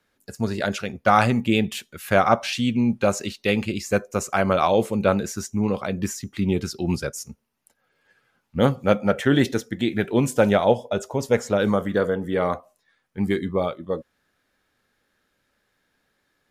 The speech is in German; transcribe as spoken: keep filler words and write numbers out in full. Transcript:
jetzt muss ich einschränken, dahingehend verabschieden, dass ich denke, ich setze das einmal auf und dann ist es nur noch ein diszipliniertes Umsetzen. Ne? Na, natürlich, das begegnet uns dann ja auch als Kurswechsler immer wieder, wenn wir, wenn wir über, über